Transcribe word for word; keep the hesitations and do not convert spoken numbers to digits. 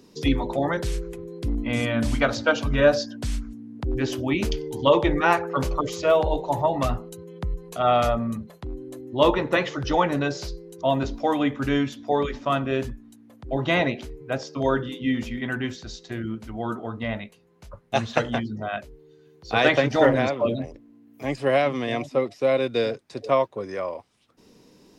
Steve McCormick, and we got a special guest this week, Logan Mack from Purcell, Oklahoma. Um, Logan, thanks for joining us on this poorly produced, poorly funded, organic. That's the word you use. You introduced us to the word organic. Let me start using that. So thanks, thanks for joining for us, Logan. Me. Thanks for having me. I'm so excited to to talk with y'all.